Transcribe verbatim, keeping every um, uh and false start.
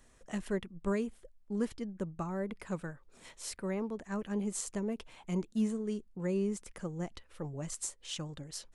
effort, Braith lifted the barred cover, scrambled out on his stomach, and easily raised Colette from West's shoulders.